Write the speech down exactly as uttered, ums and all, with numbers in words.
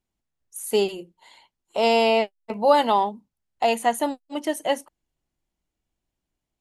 Sí. Eh, bueno, eh, se hacen muchas